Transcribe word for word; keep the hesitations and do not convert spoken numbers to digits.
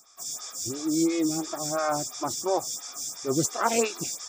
ini mantap mas bro, udah gue tarik.